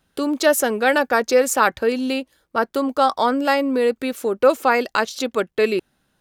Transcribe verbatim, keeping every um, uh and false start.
तुमच्या संगणकाचेर सांठयल्ली वा तुमकां ऑनलायन मेळपी फोटो फायल आसची पडटली.